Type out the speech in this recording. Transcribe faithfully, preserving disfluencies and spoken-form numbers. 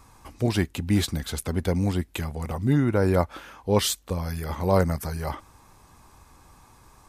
musiikkibisneksestä, miten musiikkia voidaan myydä ja ostaa ja lainata ja